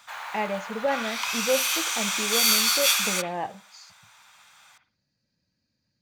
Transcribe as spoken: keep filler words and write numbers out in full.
áreas urbanas y bosques antiguamente degradados.